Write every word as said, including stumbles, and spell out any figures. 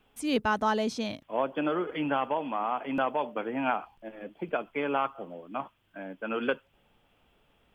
စီရီပါသွားလဲရှင်။အော်ကျွန်တော်တို့အင်တာဘောက်မှာအင်တာဘောက်ဗရင်ကအဲထိတ်ကကဲလာခုံပေါ့နော်။အဲကျွန်တော်လက်